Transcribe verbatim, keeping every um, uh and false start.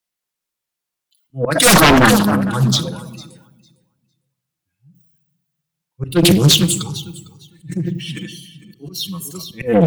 もうわけわかんないのが毎日が終わるんですよ。こういう時どうしますかどうしますかね。